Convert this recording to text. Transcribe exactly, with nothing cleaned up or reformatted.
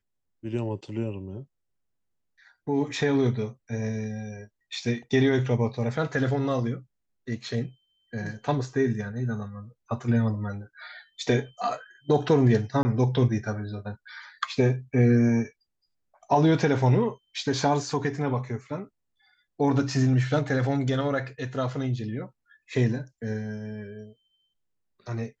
Biliyorum, hatırlıyorum ya. Bu şey oluyordu. Ee, işte geliyor ilk laboratuvara falan telefonunu alıyor. İlk şeyin. Ee, Thomas değildi yani. Neydi adamın adı? Hatırlayamadım ben de. İşte a- doktorum diyelim. Tamam mı? Doktor değil tabii zaten. İşte ee, alıyor telefonu. İşte şarj soketine bakıyor falan. Orada çizilmiş falan. Telefon genel olarak etrafını inceliyor. Şeyle. ee, hani